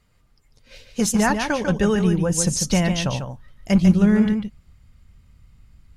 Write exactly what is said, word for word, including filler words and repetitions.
His natural ability was substantial, and he learned